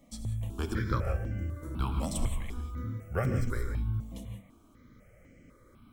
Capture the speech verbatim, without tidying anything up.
Make it go. Don't mess with me. Run with me.